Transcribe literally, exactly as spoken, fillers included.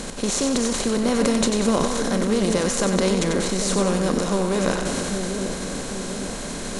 He seemed as if he were never going to leave off, and really there was some danger of his swallowing up the whole river.